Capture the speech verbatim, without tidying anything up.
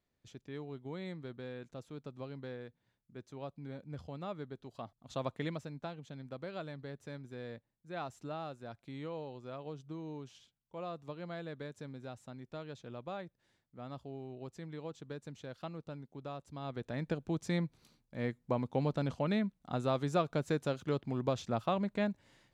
שתהיו רגועים ותעשו את הדברים בצורה נכונה ובטוחה. עכשיו, הכלים הסניטריים שאני מדבר עליהם בעצם זה, זה האסלה, זה הכיור, זה הראש דוש, כל הדברים האלה בעצם זה הסניטריה של הבית, ואנחנו רוצים לראות שבעצם שהכנו את הנקודה עצמה ואת האינטרפוצים אה, במקומות הנכונים, אז האביזר קצה צריך להיות מולבש לאחר מכן,